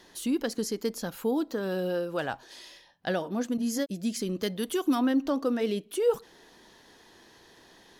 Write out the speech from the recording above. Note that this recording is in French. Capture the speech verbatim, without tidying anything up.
su parce que c'était de sa faute, euh, voilà. Alors moi je me disais, il dit que c'est une tête de Turc, mais en même temps comme elle est turque,